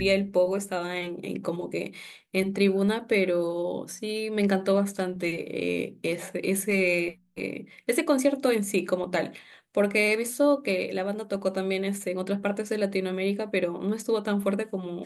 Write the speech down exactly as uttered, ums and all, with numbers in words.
el Pogo, estaba en, en como que en tribuna, pero sí me encantó bastante eh, ese, ese, eh, ese concierto en sí como tal, porque he visto que la banda tocó también este, en otras partes de Latinoamérica, pero no estuvo tan fuerte como